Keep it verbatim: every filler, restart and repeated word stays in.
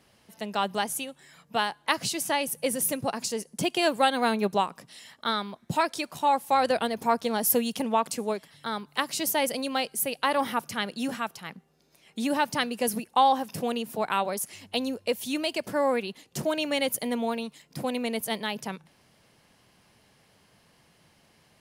and God bless you. But exercise is a simple exercise. Take a run around your block. Um, park your car farther on the parking lot so you can walk to work. Um, exercise, and you might say, I don't have time. You have time. You have time because we all have twenty-four hours. And you, if you make a priority, twenty minutes in the morning, twenty minutes at nighttime.